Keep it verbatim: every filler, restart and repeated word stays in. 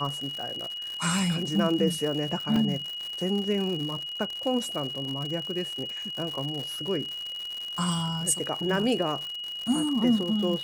ますみたいなはい。感じなんですよね。だからね、うん。全然全くコンスタントの真逆ですね。なんかもうすごい、ああ、なんていうか、そっか。波がうあっんうて、んそううそん。う